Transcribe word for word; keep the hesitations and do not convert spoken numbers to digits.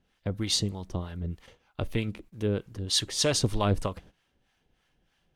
every single time. And I think the the success of LiveTalk